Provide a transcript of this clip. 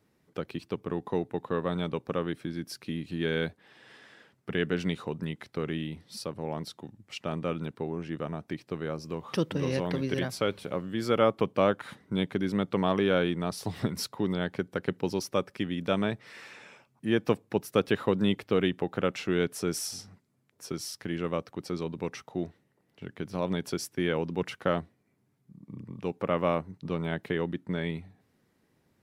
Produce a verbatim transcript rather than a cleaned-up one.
takýchto prvkov pokojovania dopravy fyzických je priebežný chodník, ktorý sa v Holandsku štandardne používa na týchto vjazdoch do zóny tridsať. A vyzerá to tak, niekedy sme to mali aj na Slovensku, nejaké také pozostatky vídame. Je to v podstate chodník, ktorý pokračuje cez, cez križovatku, cez odbočku. Čiže keď z hlavnej cesty je odbočka doprava do nejakej obytnej